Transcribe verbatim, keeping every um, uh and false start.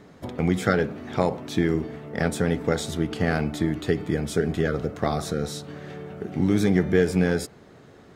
And we try to help to answer any questions we can to take the uncertainty out of the process. Losing your business,